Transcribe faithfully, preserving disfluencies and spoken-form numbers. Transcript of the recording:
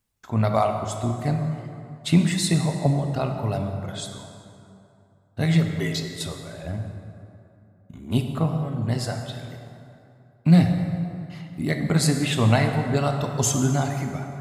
na válku s Turkem, čímž si ho omotal kolem prstu. Takže Byřicové nikoho nezavřeli. Ne, jak brzy vyšlo najevo, byla to osudná chyba.